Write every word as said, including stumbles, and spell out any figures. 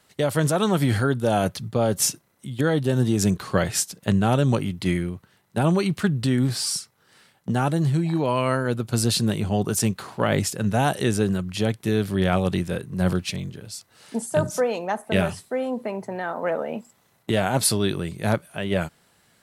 Yeah, friends, I don't know if you heard that, but your identity is in Christ and not in what you do, not in what you produce, not in who you are or the position that you hold. It's in Christ. And that is an objective reality that never changes. It's so and, freeing. That's the yeah. most freeing thing to know, really. Yeah, absolutely. Uh, yeah.